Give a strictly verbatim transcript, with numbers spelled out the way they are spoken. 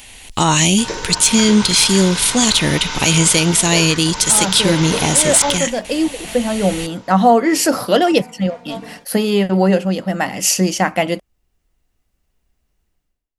I pretend to feel flattered by his anxiety to secure me as his guest. 澳洲的 A 五非常有名，然后日式河流也非常有名，所以我有时候也会买来吃一下，感觉